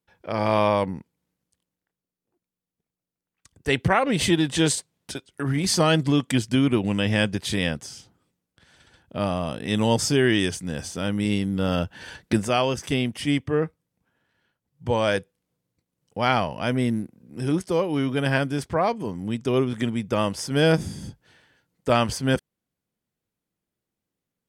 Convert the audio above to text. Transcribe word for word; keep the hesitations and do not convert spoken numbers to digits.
Um, they probably should have just re-signed Lucas Duda when they had the chance. Uh, in all seriousness, I mean, uh, Gonzalez came cheaper, but wow, I mean, who thought we were going to have this problem? We thought it was going to be Dom Smith. Dom Smith